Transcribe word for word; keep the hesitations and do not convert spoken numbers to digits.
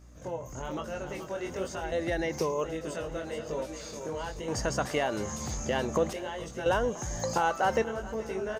Po, uh, makarating po dito sa area na ito or dito sa lugar na ito yung ating sasakyan. Yan, konting ayos na lang. At atin naman po tingnan